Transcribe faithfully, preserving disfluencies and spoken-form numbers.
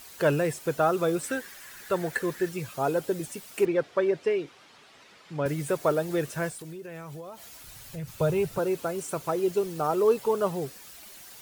कल्ह इस्पताल वयुसि त मूंखे उते जी हालत ॾिसी किरियत पई अचे। मरीज़ पलंग विरछाए सुम्ही रहिया हुआ ऐं परे परे ताईं सफ़ाईअ जो नालो ई कोन हो।